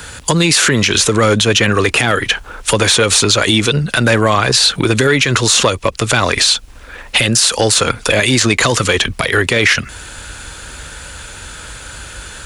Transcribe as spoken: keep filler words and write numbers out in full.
On these fringes the roads are generally carried, for their surfaces are even and they rise with a very gentle slope up the valleys. Hence, also, they are easily cultivated by irrigation.